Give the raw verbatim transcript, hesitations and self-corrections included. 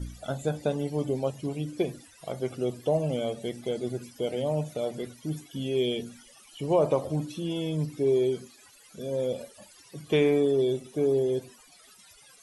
un certain niveau de maturité, avec le temps et avec euh, des expériences, avec tout ce qui est, tu vois, ta routine, tes, euh, tes, tes,